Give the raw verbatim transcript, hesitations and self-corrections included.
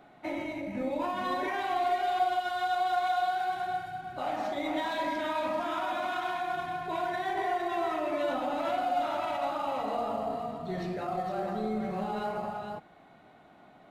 जिसका